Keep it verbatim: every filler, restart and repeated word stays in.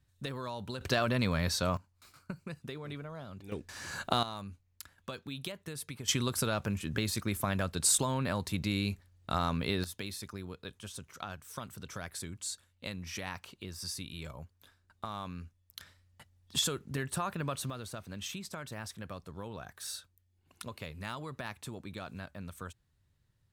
they were all blipped out anyway, so they weren't even around. Nope. Um, but we get this because she looks it up and should basically find out that Sloan Ltd um, is basically what, just a, a front for the tracksuits, and Jack is the C E O. Um, so they're talking about some other stuff, and then she starts asking about the Rolex. Okay, now we're back to what we got in, in the first.